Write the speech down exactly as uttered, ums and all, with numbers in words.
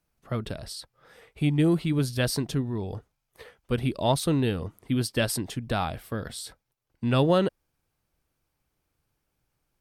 protests. He knew he was destined to rule, but he also knew he was destined to die first. No one